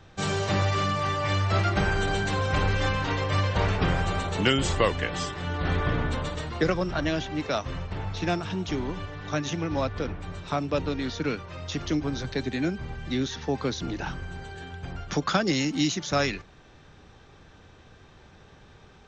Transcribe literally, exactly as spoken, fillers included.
News Focus. 여러분 안녕하십니까? 지난 한 주 관심을 모았던 한반도 뉴스를 집중 분석해드리는 뉴스 포커스입니다. 북한이 이십사 일